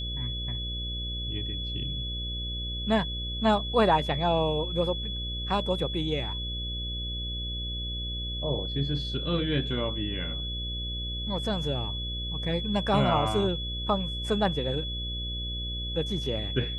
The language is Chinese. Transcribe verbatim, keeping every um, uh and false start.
嗯嗯，有点距离。那那未来想要，如果说还要多久毕业啊？哦，其实十二月就要毕业了。哦，这样子哦 ，OK， 那刚好是放圣诞节的的季节。对，